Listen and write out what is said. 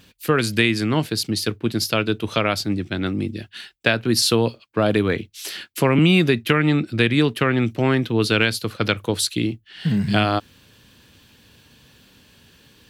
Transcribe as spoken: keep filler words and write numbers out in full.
first days in office, Mister Putin started to harass independent media. That we saw right away. For me, the turning, the real turning point was the arrest of Khodorkovsky. Mm-hmm. Uh,